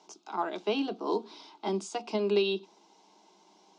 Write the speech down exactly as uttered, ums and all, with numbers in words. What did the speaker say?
are available, and secondly,